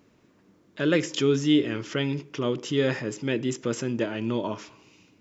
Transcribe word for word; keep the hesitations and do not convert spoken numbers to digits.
Alex Josey and Frank Cloutier has met this person that I know of